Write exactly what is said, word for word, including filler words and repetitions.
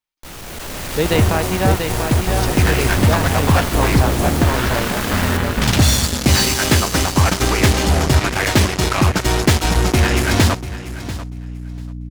你哋快啲啦！你哋快啲啦！佢哋而家喺度不抗爭不抗爭。